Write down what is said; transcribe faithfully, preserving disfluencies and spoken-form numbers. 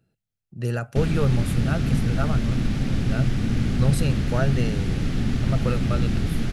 del apoyo emocional que se le daba, ¿no? En la comunidad. No sé en cuál de, no me acuerdo en cuál de tus